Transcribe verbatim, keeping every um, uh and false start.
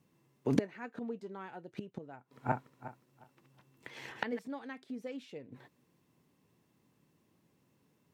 Well, then how can we deny other people that? Uh, uh, uh. And it's not an accusation.